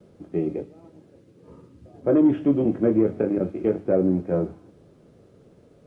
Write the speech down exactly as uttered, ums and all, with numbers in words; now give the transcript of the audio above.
véget. Ha nem is tudunk megérteni az értelmünkkel,